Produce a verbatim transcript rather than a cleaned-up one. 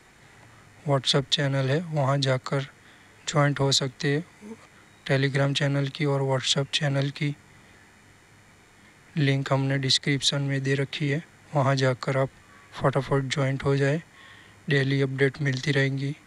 WhatsApp channel है, वहाँ जाकर ज्वाइंट हो सकते हैं। टेलीग्राम चैनल की और व्हाट्सएप चैनल की लिंक हमने डिस्क्रिप्शन में दे रखी है, वहाँ जाकर आप फटाफट ज्वाइंट हो जाए। डेली अपडेट मिलती रहेंगी।